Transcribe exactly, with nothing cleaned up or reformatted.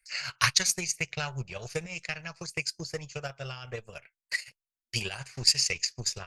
Aceasta este Claudia, o femeie care n-a fost expusă niciodată la adevăr. Pilat fusese expus la